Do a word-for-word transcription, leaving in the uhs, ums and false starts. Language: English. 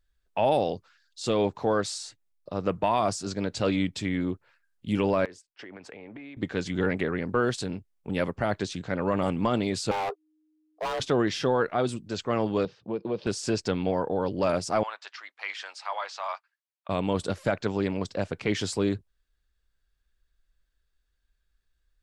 all. So of course, uh, the boss is going to tell you to utilize treatments A and B because you're going to get reimbursed. And when you have a practice, you kind of run on money. So long story short, I was disgruntled with, with, with this system more or less. I wanted to treat patients how I saw uh, most effectively and most efficaciously.